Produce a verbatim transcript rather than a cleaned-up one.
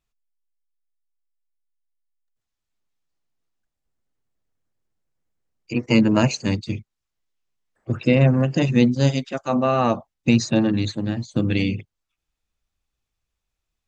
Entendo bastante. Porque muitas vezes a gente acaba pensando nisso, né? Sobre